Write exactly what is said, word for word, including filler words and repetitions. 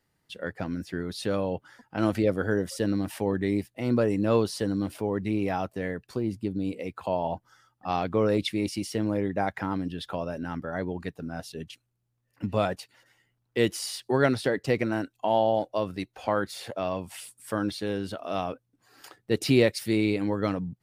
are coming through. So I don't know if you ever heard of Cinema four D. If anybody knows Cinema four D out there, please give me a call. Uh, go to H V A C simulator dot com and just call that number. I will get the message. But it's we're going to start taking on all of the parts of furnaces, uh, the T X V, and we're going to